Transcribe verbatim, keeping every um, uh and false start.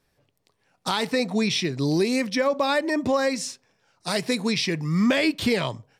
I think we should leave Joe Biden in place. I think we should make him